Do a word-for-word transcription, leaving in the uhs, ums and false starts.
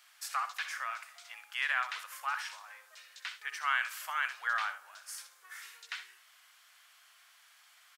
stopped the truck and get out with a flashlight to try and find where I was.